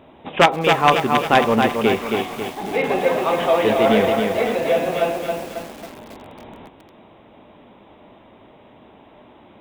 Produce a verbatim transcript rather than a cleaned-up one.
Instruct me how to decide on this case. Continue.